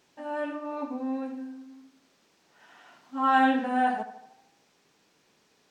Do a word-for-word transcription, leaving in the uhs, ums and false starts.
Alleluia. Alleluia.